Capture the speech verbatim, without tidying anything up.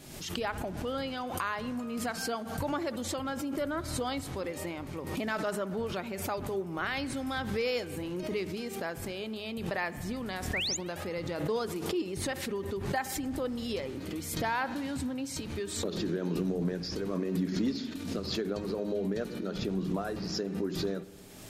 Os que acompanham a imunização, como a redução nas internações, por exemplo. Reinaldo Azambuja ressaltou mais uma vez em entrevista à C N N Brasil nesta segunda-feira, dia doze, que isso é fruto da sintonia entre o Estado e os municípios. Nós tivemos um momento extremamente difícil, nós chegamos a um momento que nós tínhamos mais de cem por cento